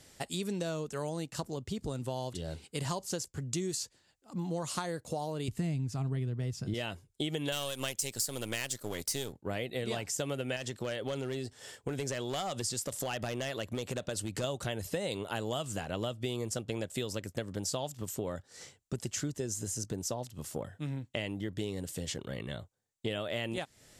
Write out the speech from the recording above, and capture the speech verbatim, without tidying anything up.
even though there are only a couple of people involved, yeah. it helps us produce more higher quality things on a regular basis. Yeah, even though it might take some of the magic away too, right? And yeah. like some of the magic away. One of the reasons, one of the things I love is just the fly by night, like make it up as we go kind of thing. I love that. I love being in something that feels like it's never been solved before. But the truth is, this has been solved before, mm-hmm. and you're being inefficient right now. You know, and yeah.